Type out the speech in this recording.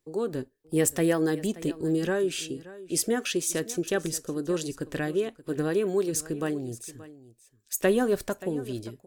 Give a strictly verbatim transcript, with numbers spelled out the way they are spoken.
года я стоял набитый, умирающий и смягшийся от сентябрьского дождика траве во дворе Мулевской больницы. Стоял я в таком виде.